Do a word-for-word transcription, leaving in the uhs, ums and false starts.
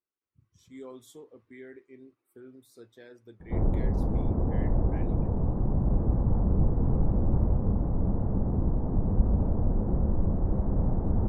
She also appeared in films such as "The Great Gatsby" and "Brannigan".